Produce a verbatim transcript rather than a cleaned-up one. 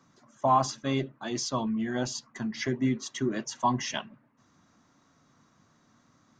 Phosphate isomerase contributes to its function.